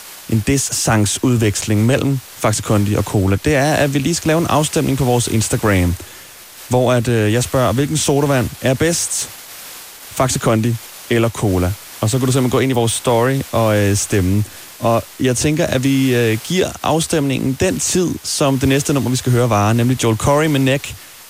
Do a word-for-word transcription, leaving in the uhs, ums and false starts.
en dis-sangsudveksling mellem Faxe Kondi og Cola, det er, at vi lige skal lave en afstemning på vores Instagram, hvor at, øh, jeg spørger, hvilken sodavand er bedst? Faxe Kondi eller Cola? Og så kan du simpelthen gå ind i vores story og øh, stemme. Og jeg tænker, at vi øh, giver afstemningen den tid, som det næste nummer, vi skal høre, varer, nemlig Joel Corry med Neck